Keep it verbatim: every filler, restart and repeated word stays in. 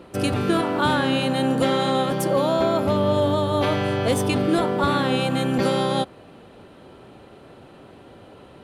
Es gibt nur einen Gott, oh, oh. Es gibt nur einen Gott.